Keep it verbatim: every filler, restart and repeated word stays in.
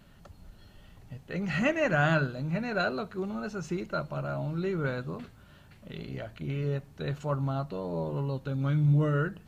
Este, en general, en general lo que uno necesita para un libreto, y aquí este formato lo tengo en Word,